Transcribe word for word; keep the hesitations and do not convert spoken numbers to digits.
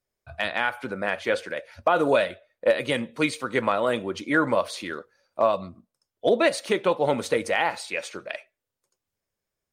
after the match yesterday. By the way, again, please forgive my language, earmuffs here. Um, Ole Miss kicked Oklahoma State's ass yesterday.